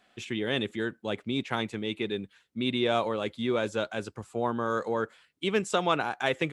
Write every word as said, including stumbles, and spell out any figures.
industry you're in. If you're like me trying to make it in media, or like you as a, as a performer, or even someone, I, I think